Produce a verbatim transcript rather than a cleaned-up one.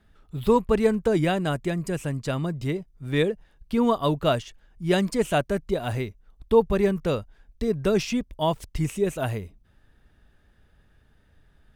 जोपर्यंत या नात्यांच्या संचामध्ये वेळ किंवा अवकाश यांचे सातत्य आहे, तोपर्यंत ते द शिप ऑफ थिसियस आहे.